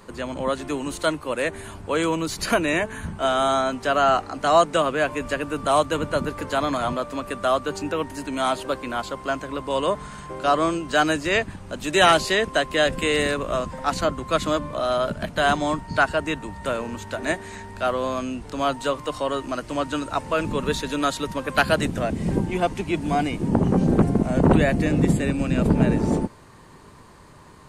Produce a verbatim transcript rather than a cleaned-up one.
যেমন ওরা যদি অনুষ্ঠান করে ওই অনুষ্ঠানে যারা দাওয়াত দেওয়া হবে, যাকে দাওয়াত দেওয়া হবে তাদেরকে জানানো হয় আমরা তোমাকে দাওয়াত দেওয়ার চিন্তা করতেছি, তুমি আসবা কিনা, আসার প্ল্যান থাকলে বলো। কারণ জানে যে যদি আসে তাকে আগে আসা ঢুকার সময় একটা অ্যামাউন্ট টাকা দিয়ে ঢুকতে হয় অনুষ্ঠানে, কারণ তোমার যত খরচ মানে তোমার জন্য আপ্যায়ন করবে সেজন্য আসলে তোমাকে টাকা দিতে হয়। You have to give money to attend the ceremony of marriage.